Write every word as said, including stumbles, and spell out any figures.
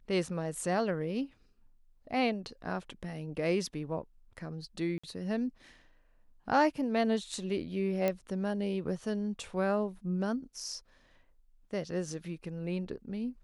There's my salary, and after paying Gaesby what comes due to him, I can manage to let you have the money within twelve months. That is, if you can lend it me.